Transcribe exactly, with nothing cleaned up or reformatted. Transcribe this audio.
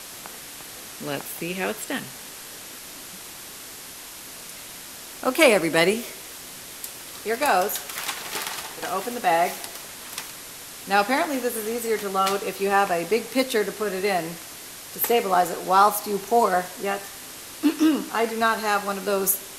Let's see how it's done. Okay, everybody, here goes. I'm going to open the bag. Now apparently this is easier to load if you have a big pitcher to put it in to stabilize it whilst you pour, yet I do not have one of those